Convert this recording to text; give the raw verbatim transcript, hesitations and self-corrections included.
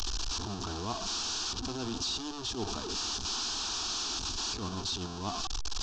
今回は再びチーム紹介です。今日のチームは